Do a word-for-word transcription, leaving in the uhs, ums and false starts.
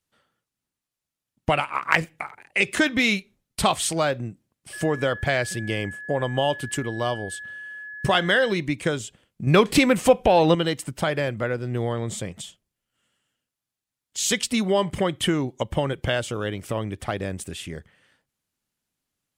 But I, I, it could be tough sledding for their passing game on a multitude of levels, primarily because no team in football eliminates the tight end better than New Orleans Saints. sixty-one point two opponent passer rating throwing to tight ends this year.